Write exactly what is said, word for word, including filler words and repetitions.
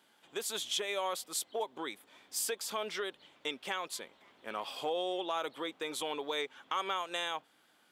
This is J R's The Sport Brief, six hundred and counting, and a whole lot of great things on the way. I'm out now.